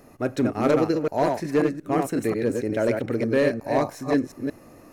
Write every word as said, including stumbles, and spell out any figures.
மற்றும் அறுபது oxygen concentrators என்று அழைக்கப்படுகின்ற ஆக்சிஜன்